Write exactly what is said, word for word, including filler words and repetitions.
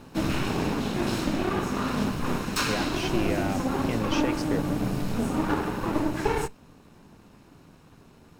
Yeah, she, uh, in the Shakespeare.